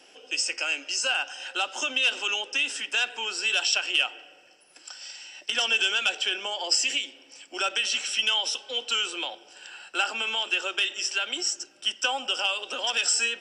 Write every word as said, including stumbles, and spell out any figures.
Et c'est quand même bizarre. La première volonté fut d'imposer la charia. Il en est de même actuellement en Syrie, où la Belgique finance honteusement l'armement des rebelles islamistes qui tentent de, de renverser